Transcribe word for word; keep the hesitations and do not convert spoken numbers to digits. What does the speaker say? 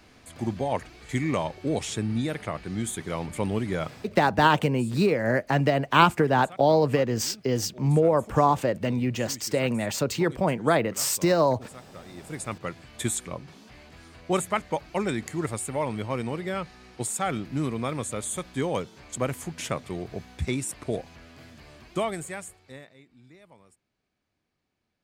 globalt hylla og genierklærte musikerne fra Norge. Take that back in a year, and then after that, all of it is, is more profit than you just staying there. So to your point, right, it's still... For eksempel Tyskland. Og har spilt på alle de kule festivalene vi har i Norge, og selv nå når hun nærmer seg sytti år, så bare fortsetter hun å peise på. Dagens gjest er en levende